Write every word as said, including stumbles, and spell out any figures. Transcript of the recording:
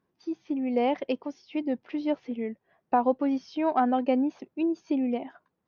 Multicellulaire est constitué de plusieurs cellules, par opposition à un organisme unicellulaire.